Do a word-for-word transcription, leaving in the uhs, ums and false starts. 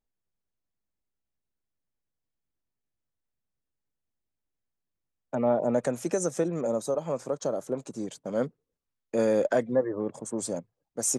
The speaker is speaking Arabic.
انا انا كان في كذا فيلم، انا بصراحه ما اتفرجتش على افلام كتير، تمام. آه، اجنبي بالخصوص يعني. بس